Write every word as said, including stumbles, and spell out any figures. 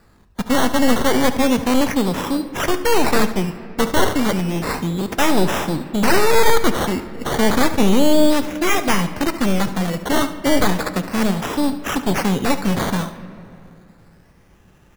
akwai abin da zai iya taimaka maka da shi sai kawai za ka yi da za ka haɗe shi ya ƙare shi bayan lokaci sai za ka yi ya faɗa karkar ya halarta inda suka kama shi suke son ɗaukar sa